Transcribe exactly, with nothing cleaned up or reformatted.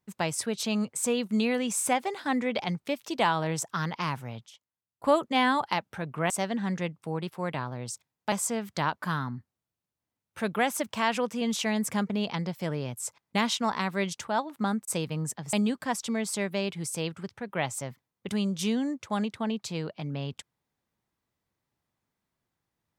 by switching save nearly seven hundred fifty dollars on average. Quote now at Progressive seven hundred forty-four dollars. Progressive dot com. Progressive Casualty Insurance Company and Affiliates. National average twelve-month savings of new customers surveyed who saved with Progressive between June twenty twenty-two and May